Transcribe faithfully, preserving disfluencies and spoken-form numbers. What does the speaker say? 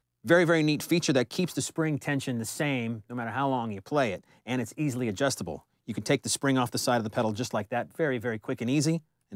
Very, very neat feature that keeps the spring tension the same no matter how long you play it, and it's easily adjustable. You can take the spring off the side of the pedal just like that, very, very quick and easy.